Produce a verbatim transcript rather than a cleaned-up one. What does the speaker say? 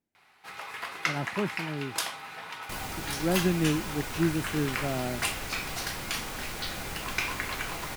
And I personally resonate with Jesus's uh,